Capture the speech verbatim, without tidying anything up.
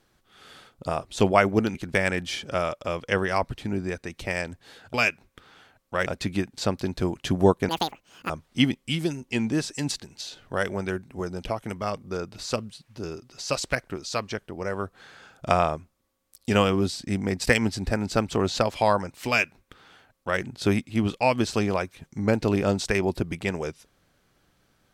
Uh, so why wouldn't take advantage uh, of every opportunity that they can, led, right, uh, to get something to, to work in their favor? Um, even even in this instance, right, when they're when they're talking about the the sub the, the suspect or the subject or whatever, um, you know, it was he made statements intending some sort of self harm and fled, right? So he, he was obviously like mentally unstable to begin with.